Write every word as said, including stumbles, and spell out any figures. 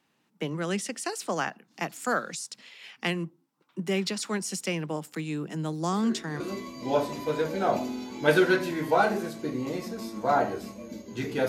been really successful at at first, and they just weren't sustainable for you in the long term. Eu gosto de fazer a final, mas eu já tive várias experiências, várias, de que a